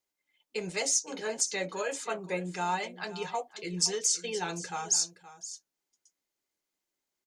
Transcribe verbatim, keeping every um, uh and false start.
Im Westen grenzt der Golf von Bengalen an die Hauptinsel Sri Lankas.